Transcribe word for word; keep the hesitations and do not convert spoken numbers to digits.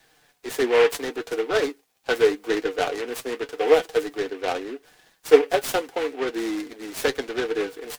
You say, well, its neighbor to the right has a greater value, and its neighbor to the left has a greater value. So at some point where the, the second derivative,